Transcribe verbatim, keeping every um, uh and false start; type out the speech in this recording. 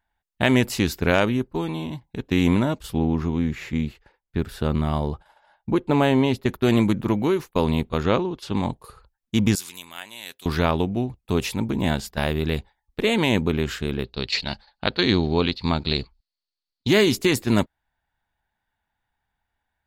А медсестра в Японии — это именно обслуживающий персонал. Будь на моем месте кто-нибудь другой, вполне пожаловаться мог. И без внимания эту жалобу точно бы не оставили. Премии бы лишили точно, а то и уволить могли. Я, естественно,